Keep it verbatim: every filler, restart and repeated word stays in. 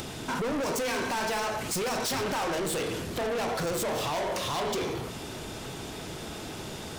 如果这样，大家只要呛到冷水，都要咳嗽好好久。